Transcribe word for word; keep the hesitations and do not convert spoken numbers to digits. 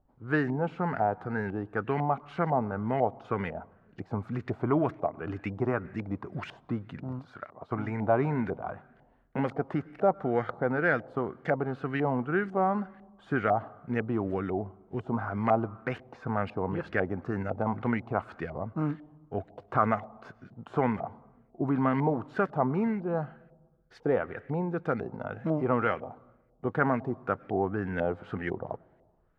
Viner som är tanninrika, då matchar man med mat som är liksom lite förlåtande, lite gräddig, lite ostig, mm. lite sådär, som lindar in det där. Om man ska titta på generellt så Cabernet Sauvignon-druvan, Syrah, Nebbiolo och som här Malbec som man kör med i Argentina, de, de är ju kraftiga va? Mm. Och Tannat, sådana. Och vill man motsatt ha mindre strävhet, mindre tanniner mm. i de röda, då kan man titta på viner som är gjorda av